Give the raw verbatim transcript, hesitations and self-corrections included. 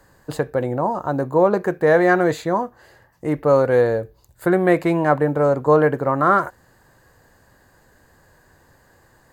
Set பண்ணிக்கணும். அந்த கோலுக்கு தேவையான விஷயம், இப்போ ஒரு ஃபிலிம் மேக்கிங் அப்படின்ற ஒரு கோல் எடுக்கிறோன்னா